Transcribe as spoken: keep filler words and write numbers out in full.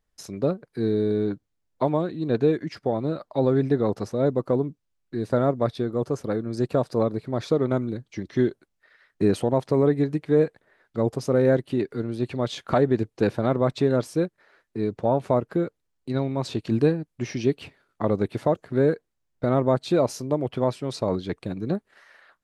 aslında. Ee, ama yine de üç puanı alabildi Galatasaray. Bakalım e, Fenerbahçe ve Galatasaray önümüzdeki haftalardaki maçlar önemli. Çünkü e, son haftalara girdik ve Galatasaray eğer ki önümüzdeki maç kaybedip de Fenerbahçe yenerse e, puan farkı inanılmaz şekilde düşecek, aradaki fark, ve Fenerbahçe aslında motivasyon sağlayacak kendine.